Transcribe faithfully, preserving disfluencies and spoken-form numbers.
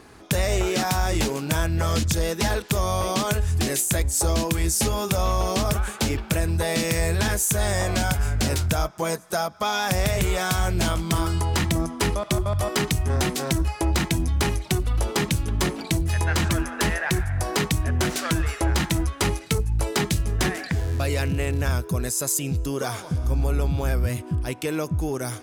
Y una noche de alcohol, de sexo y sudor, y prende en la escena, está puesta pa' ella nada más. Está soltera, está solita. Hey. Vaya nena con esa cintura, como lo mueve, ay qué locura.